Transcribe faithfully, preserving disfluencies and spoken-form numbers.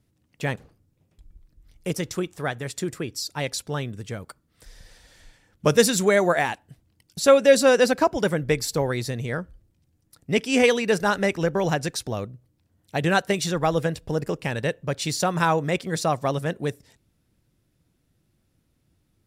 Jen, it's a tweet thread. There's two tweets. I explained the joke. But this is where we're at. So there's a there's a couple different big stories in here. Nikki Haley does not make liberal heads explode. I do not think she's a relevant political candidate, but she's somehow making herself relevant with